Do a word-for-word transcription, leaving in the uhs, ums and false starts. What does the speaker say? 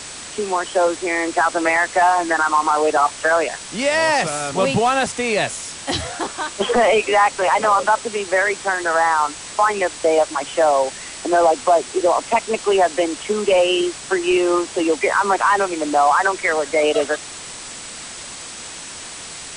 two more shows here in South America, and then I'm on my way to Australia. Yes! Awesome. Well, we... buenos dias. Exactly. I know I'm about to be very turned around. Flying the day of my show, and they're like, but it'll technically have been two days for you, so you'll get... I'm like, I don't even know. I don't care what day it is.